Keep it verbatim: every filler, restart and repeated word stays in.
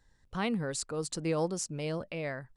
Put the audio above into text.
Pinehurst goes to the oldest male heir.